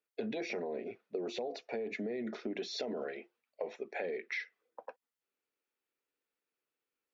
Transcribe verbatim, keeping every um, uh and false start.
Additionally, the results page may include a summary of the page.